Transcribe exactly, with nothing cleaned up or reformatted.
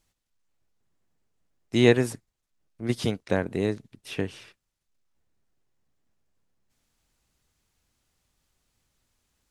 Diğeri Vikingler diye bir şey.